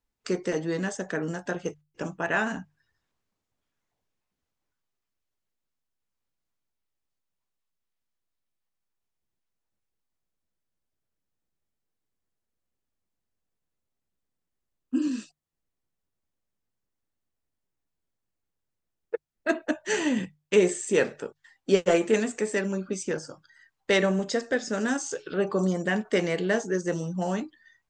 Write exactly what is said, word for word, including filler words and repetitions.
que te ayuden a sacar una tarjeta amparada. Es cierto. Y ahí tienes que ser muy juicioso. Pero muchas personas recomiendan tenerlas desde muy joven